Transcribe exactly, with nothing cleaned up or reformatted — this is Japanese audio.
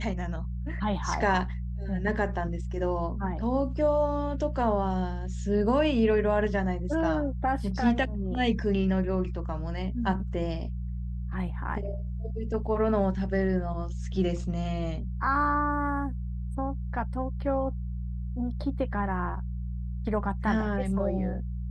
たいなのはいはしいはかい。うんなかったんですけど、はい。東京とかはすごいいろいろあるじゃないですか。うん、もう確か聞いたことなに。い国の料理とかもね、あっうん。て、はいはで、い。そういうところのを食べるの好きですね。あー、そっか、東京に来てから広がったんだね、はい、そういう。もう